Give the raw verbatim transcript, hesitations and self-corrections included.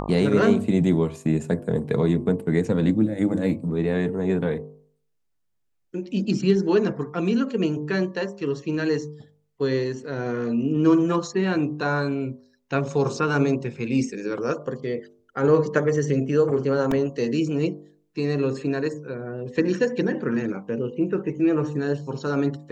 Y ahí viene ¿verdad? Infinity War, sí, exactamente. Hoy encuentro que esa película es una que podría ver una y otra vez. Y, y sí es buena, porque a mí lo que me encanta es que los finales, pues, ah, no, no sean tan, tan forzadamente felices, ¿verdad? Porque algo que tal vez he sentido últimamente, Disney tiene los finales ah, felices, que no hay problema, pero siento que tiene los finales forzadamente